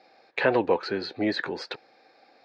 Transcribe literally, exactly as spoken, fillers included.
Candlebox's musical style